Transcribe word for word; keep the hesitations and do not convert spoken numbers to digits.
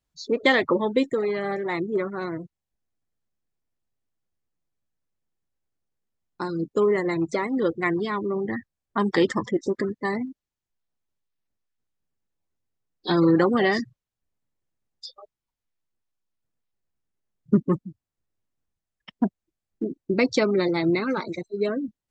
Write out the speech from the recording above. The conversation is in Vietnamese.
Chắc chắc là cũng không biết tôi ờ, làm gì đâu ha. Ờ, tôi là làm trái ngược ngành với ông luôn đó. Ông kỹ thuật thì tôi kinh tế. Ừ, đúng rồi đó. Bác Trump là làm náo loạn cả thế giới.